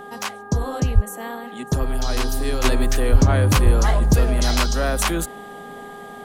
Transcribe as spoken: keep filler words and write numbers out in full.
You told me how you feel, let me tell you how you feel. You told me I'm a draft, still